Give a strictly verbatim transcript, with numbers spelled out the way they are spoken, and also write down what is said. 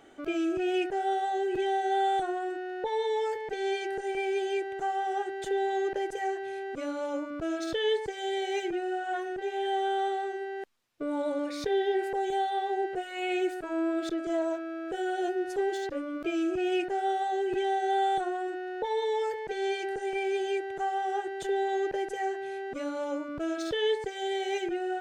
你羔羊，我的可以爬出的家，有的世界原谅。我是否要背负十架，跟从神的羔羊？我的可以爬出的家，有的世界原谅。